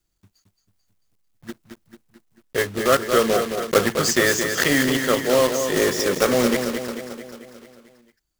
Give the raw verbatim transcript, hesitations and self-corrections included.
Exactement. Bah, du coup, c'est c'est très unique à voir, c'est c'est vraiment unique.